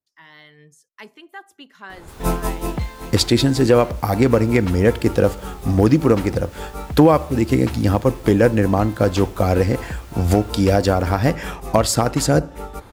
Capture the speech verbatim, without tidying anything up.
station से जब आप आगे बढ़ेंगे मेरठ की तरफ, मोदीपुरम की तरफ, तो आपको देखिएगा कि यहाँ पर पिलर निर्माण का जो कार्य है वो किया जा रहा है और साथ ही साथ